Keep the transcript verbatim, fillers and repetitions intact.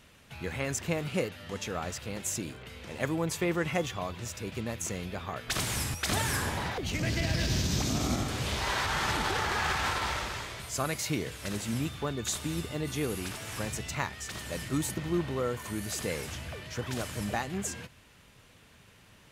Your hands can't hit what your eyes can't see, and everyone's favorite hedgehog has taken that saying to heart. Sonic's here, and his unique blend of speed and agility grants attacks that boost the blue blur through the stage, tripping up combatants